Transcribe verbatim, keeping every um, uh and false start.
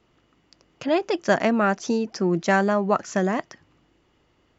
Can I Take The M R T to Jalan Wak Selat